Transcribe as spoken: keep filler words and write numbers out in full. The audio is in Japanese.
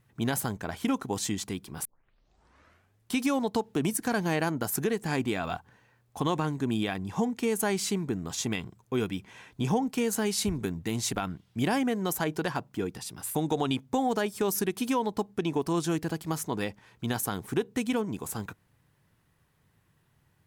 皆さんから広く募集していきます。企業のトップ自らが選んだ優れたアイデアは、この番組や日本経済新聞の紙面および日本経済新聞電子版未来面のサイトで発表いたします。今後も日本を代表する企業のトップにご登場いただきますので、皆さんふるって議論にご参加